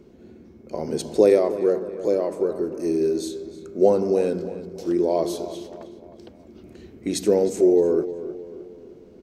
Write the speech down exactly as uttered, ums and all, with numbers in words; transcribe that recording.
Um, his playoff rec playoff record is one win, three losses. He's thrown for